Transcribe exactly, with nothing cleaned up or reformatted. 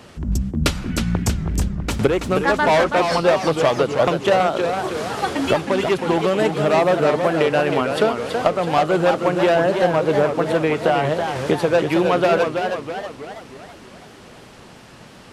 Break नंतर power talk मध्ये आपलं स्वागत. आमच्या कंपनीचे स्लोगन आहे घराला घरपण देणारी माणसं. आता माझं घरपण जे आहे ते माझं घरपण सगळं याचं आहे, हे सगळं जीव माझा